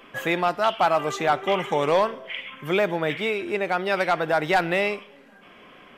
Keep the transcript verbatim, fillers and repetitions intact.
θύματα παραδοσιακών χωρών. Βλέπουμε εκεί είναι καμιά δεκαπενταριά νέοι